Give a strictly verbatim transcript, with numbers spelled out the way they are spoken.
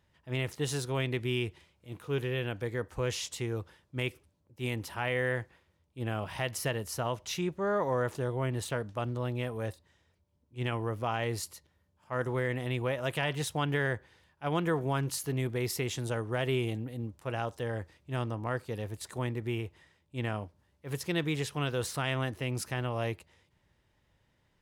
I mean, if this is going to be included in a bigger push to make the entire, you know, headset itself cheaper, or if they're going to start bundling it with, you know, revised hardware in any way. Like, I just wonder, I wonder once the new base stations are ready and, and put out there, you know, in the market, if it's going to be, you know, if it's going to be just one of those silent things, kind of like,